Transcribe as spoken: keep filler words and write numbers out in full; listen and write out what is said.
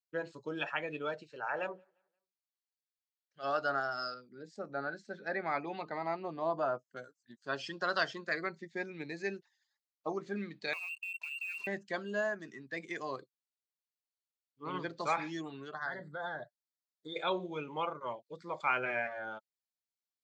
في كل حاجة دلوقتي في العالم. آه، ده أنا لسه ده أنا لسه قاري معلومة كمان عنه إن هو بقى في في ألفين وتلاتة وعشرين تقريبًا في فيلم نزل، أول فيلم بتاع كاملة من إنتاج إيه آي. من غير إمم، صح. تصوير ومن غير حاجة. عارف بقى إيه أول مرّة أُطلق على